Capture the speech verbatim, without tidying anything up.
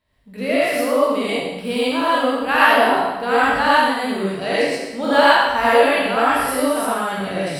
Great show मे घेंघा रोग प्रायः गांठदार नहि होइत अछि, मुदा थाइरॉइड गांठ सेहो सामान्य अछि।